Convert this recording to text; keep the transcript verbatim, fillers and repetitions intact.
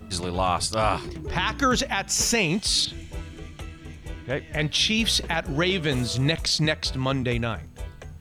easily lost. Ah. Packers at Saints. Okay. And Chiefs at Ravens next next Monday night.